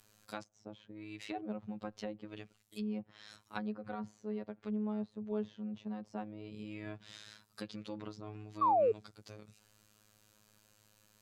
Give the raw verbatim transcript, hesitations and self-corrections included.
кажется, и фермеров мы подтягивали. И они как раз, я так понимаю, все больше начинают сами и каким-то образом вы, ну, как это...